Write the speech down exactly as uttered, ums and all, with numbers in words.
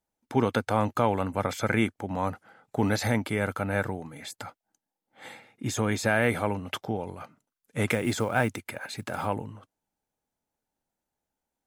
pudotetaan kaulan varassa riippumaan, kunnes henki erkanee ruumiista. Isoisä ei halunnut kuolla, eikä isoäitikään sitä halunnut.